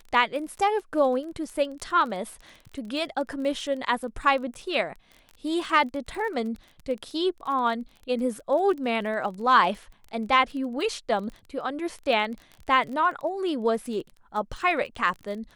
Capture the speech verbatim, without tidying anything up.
that instead of going to Saint Thomas to get a commission as a privateer, he had determined to keep on in his old manner of life, and that he wished them to understand that not only was he a pirate captain,